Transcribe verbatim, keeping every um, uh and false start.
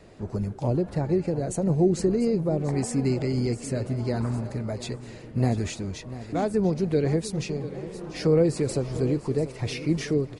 بکنیم. قالب تغییر کرده، اصلا حوصله یک برنامه سی دقیقه یک ساعتی دیگه الان ممکنه بچه نداشته باشه. بعضی موجود داره حفظ میشه. شورای سیاستگذاری کودک تشکیل شد.